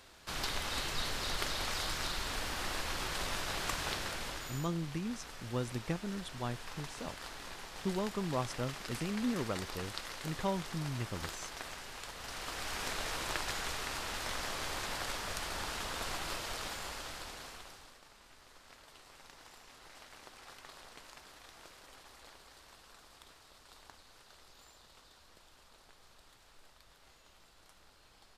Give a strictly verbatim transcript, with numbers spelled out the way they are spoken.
Among these was the governor's wife herself, who welcomed Rostov as a near relative and called him Nicholas.